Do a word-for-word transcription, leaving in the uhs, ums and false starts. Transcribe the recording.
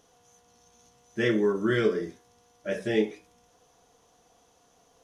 they were really, I think,